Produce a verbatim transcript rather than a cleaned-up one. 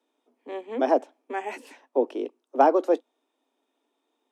Uh-huh. Mehet? Mehet. Oké. Okay. Vágott vagy?